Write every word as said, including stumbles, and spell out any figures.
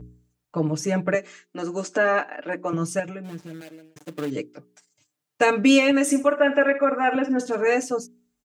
como siempre, nos gusta reconocerlo y mencionarlo en este proyecto. También es importante recordarles nuestras redes sociales.